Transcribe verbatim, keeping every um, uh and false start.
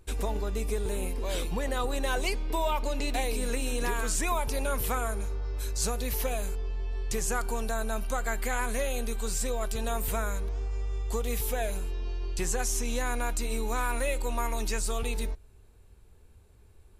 Pongo dikilinga Mwina wina lipo wako ndidikilina Ndikuziwa tena mfana Zote fair Tizako ndana mpaka kale Ndikuziwa tena mfana Kuti fair Tizasiyana ti iwale Kumalonjezo liti